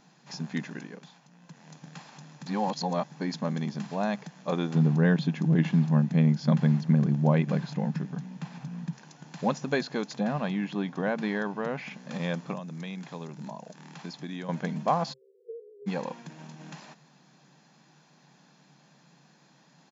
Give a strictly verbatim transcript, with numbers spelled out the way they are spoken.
in future videos. You'll also face my minis in black, other than the rare situations where I'm painting something that's mainly white, like a Stormtrooper. Once the base coat's down, I usually grab the airbrush and put on the main color of the model. This video I'm painting Boss yellow.